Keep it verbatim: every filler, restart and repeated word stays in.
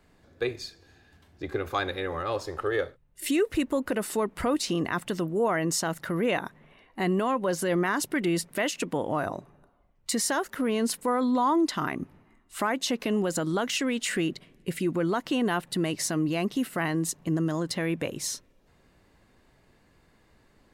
base. You couldn't find it anywhere else in Korea. Few people could afford protein after the war in South Korea, and nor was there mass-produced vegetable oil. To South Koreans for a long time, fried chicken was a luxury treat if you were lucky enough to make some Yankee friends in the military base.